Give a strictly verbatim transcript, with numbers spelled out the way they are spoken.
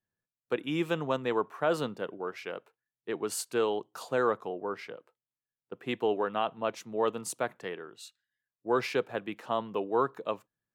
But even when they were present at worship, it was still clerical worship. The people were not much more than spectators. Worship had become the work of